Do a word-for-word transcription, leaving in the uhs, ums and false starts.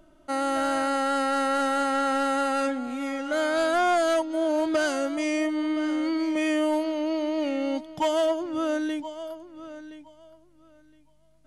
إلى أمم من قبلك